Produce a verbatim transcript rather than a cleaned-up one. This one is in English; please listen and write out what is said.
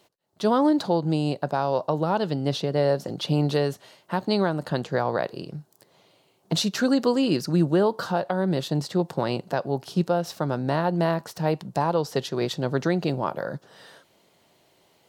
Joellen told me about a lot of initiatives and changes happening around the country already. And she truly believes we will cut our emissions to a point that will keep us from a Mad Max-type battle situation over drinking water.